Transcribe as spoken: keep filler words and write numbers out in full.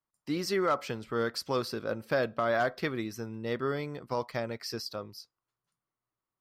These eruptions were explosive and fed by activities in neighboring volcanic systems.